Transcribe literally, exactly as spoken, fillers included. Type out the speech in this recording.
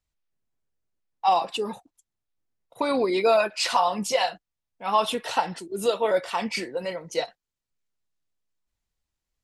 哦，就是挥舞一个长剑，然后去砍竹子或者砍纸的那种剑。